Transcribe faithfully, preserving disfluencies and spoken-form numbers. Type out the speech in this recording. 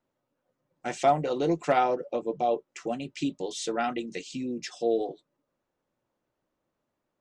I found a little crowd of about twenty people surrounding the huge hole.